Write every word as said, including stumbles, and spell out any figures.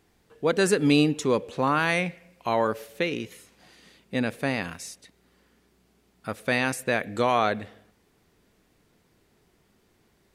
What does it mean to apply our faith in a fast? A fast that God